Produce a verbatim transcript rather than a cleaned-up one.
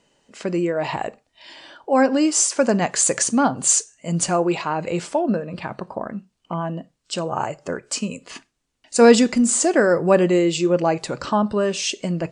for the year ahead, or at least for the next six months until we have a full moon in Capricorn on July thirteenth. So as you consider what it is you would like to accomplish in the